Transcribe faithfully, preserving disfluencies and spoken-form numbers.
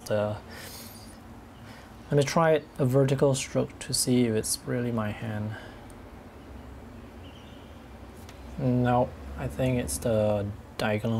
Uh, let me try a vertical stroke to see if it's really my hand. No, I think it's the diagonal.